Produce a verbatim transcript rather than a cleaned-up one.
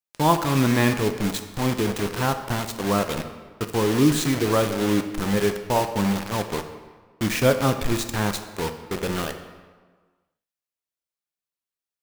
Clock on the mantelpiece pointed to half past eleven, before Lucy the Resolute permitted Falkland the Helper to shut up his task book for the night.